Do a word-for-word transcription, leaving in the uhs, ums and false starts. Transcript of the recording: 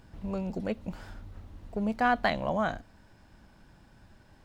มึงกูไม่กูไม่กล้าแต่งแล้วอ่ะ